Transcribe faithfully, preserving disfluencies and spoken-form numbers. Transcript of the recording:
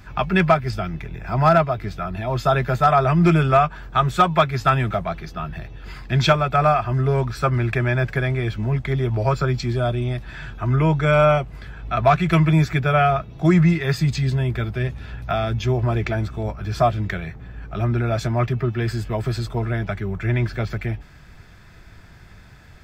अपने पाकिस्तान के लिए, हमारा पाकिस्तान है और सारे का सारा अल्हम्दुलिल्लाह हम सब पाकिस्तानियों का पाकिस्तान है। इंशाअल्लाह ताला हम लोग सब मिलकर मेहनत करेंगे। इस मुल्क के लिए बहुत सारी चीजें आ रही हैं। हम लोग बाकी कंपनीज की तरह कोई भी ऐसी चीज नहीं करते जो हमारे क्लाइंट्स को डिसहार्टन करे। अल्हम्दुलिल्लाह से मल्टीपल प्लेसेस पे ऑफिसेस खोल रहे हैं ताकि वो ट्रेनिंग्स कर सकें।